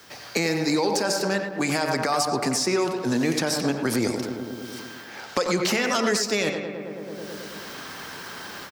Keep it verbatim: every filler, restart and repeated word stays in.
In the Old Testament, we have the gospel concealed, in the New Testament revealed. But you can't understand